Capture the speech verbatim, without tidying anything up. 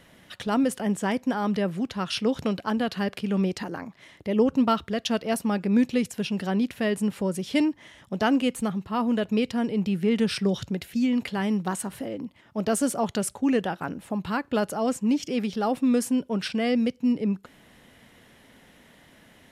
Klamm ist ein Seitenarm der Wutachschlucht und anderthalb Kilometer lang. Der Lotenbach plätschert erstmal gemütlich zwischen Granitfelsen vor sich hin und dann geht's nach ein paar hundert Metern in die wilde Schlucht mit vielen kleinen Wasserfällen. Und das ist auch das Coole daran. Vom Parkplatz aus nicht ewig laufen müssen und schnell mitten im